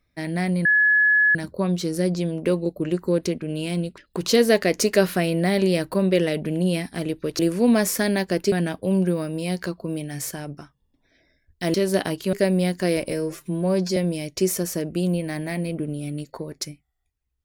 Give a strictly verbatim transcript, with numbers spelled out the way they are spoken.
nane na kuwa mchezaji mdogo kuliko wote duniani kucheza katika fainali ya kombe la dunia alipocheza sana katika na umri wa miaka kumi na saba. Alicheza akiwa miaka ya elfu moja mia tisa sabini na nane duniani kote.